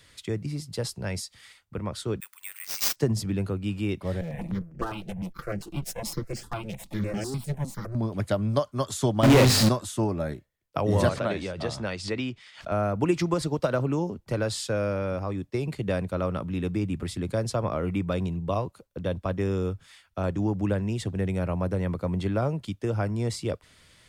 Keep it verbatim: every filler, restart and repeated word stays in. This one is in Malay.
This is just nice. Bermaksud dia punya resistance bila kau gigit. Correct. Bite demi crunch. It's a satisfying experience. Sama macam not not so manis, yes. Not so like tawar, just nice. Yeah, just ah. nice. Jadi uh, boleh cuba sekotak dahulu. Tell us uh, how you think. Dan kalau nak beli lebih, dipersilakan. Some are already buying in bulk. Dan pada uh, dua bulan ni sebenarnya dengan Ramadan yang bakal menjelang, kita hanya siap